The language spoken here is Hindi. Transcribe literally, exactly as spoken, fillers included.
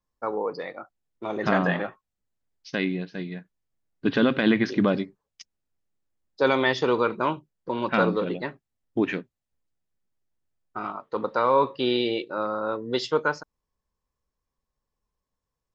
तब वो हो जाएगा, नॉलेज आ हाँ, जाएगा। सही है सही है। तो चलो, पहले किसकी ठीक है, बारी? चलो मैं शुरू करता हूँ, तुम उत्तर हाँ दो, चलो, ठीक है। पूछो। हाँ तो बताओ कि अ, विश्व का